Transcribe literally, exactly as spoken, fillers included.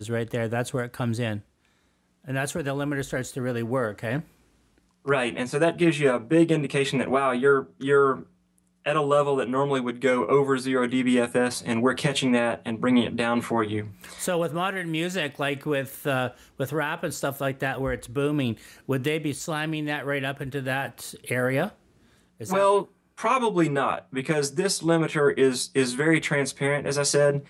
is right there. That's where it comes in. And that's where the limiter starts to really work, okay? Right, and so that gives you a big indication that, wow, you're you're at a level that normally would go over zero D B F S, and we're catching that and bringing it down for you. So with modern music, like with uh, with rap and stuff like that, where it's booming, would they be slamming that right up into that area? Is well, that... probably not, because this limiter is is very transparent, as I said.